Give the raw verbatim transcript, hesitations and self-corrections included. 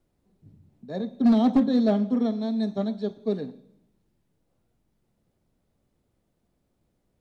Direct నాతో ఇలా అంటుర్రు అన్నా నేను తనకు చెప్పుకోలేను.